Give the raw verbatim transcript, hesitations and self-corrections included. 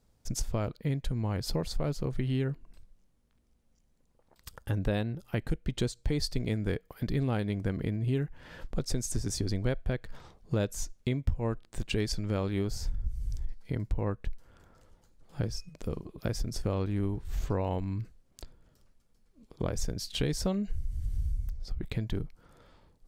file into my source files over here. And then I could be just pasting in the and inlining them in here, but since this is using Webpack, let's import the JSON values, import the license value from license JSON. So we can do